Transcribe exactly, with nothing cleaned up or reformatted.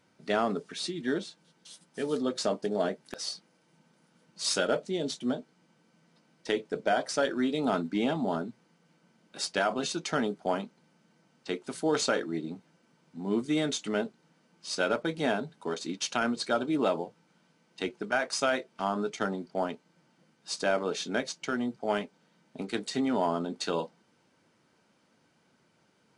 down the procedures, it would look something like this. Set up the instrument, take the back sight reading on B M one, establish the turning point, take the foresight reading, move the instrument, set up again, of course each time it's got to be level, take the back sight on the turning point, establish the next turning point, and continue on until